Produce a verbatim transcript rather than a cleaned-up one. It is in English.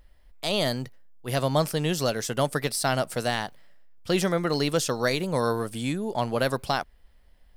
And we have a monthly newsletter, so don't forget to sign up for that. Please remember to leave us a rating or a review on whatever platform